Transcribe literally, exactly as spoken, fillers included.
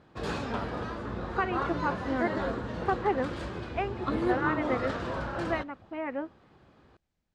Parayı çöpe atmıyoruz. Satarız. En kötü zarar ederiz. Üzerine koyarız.